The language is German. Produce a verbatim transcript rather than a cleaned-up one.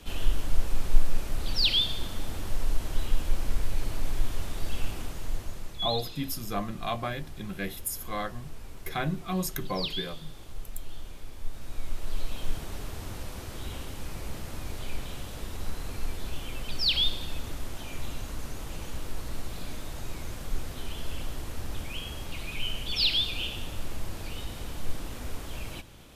Auch die Zusammenarbeit in Rechtsfragen kann ausgebaut werden.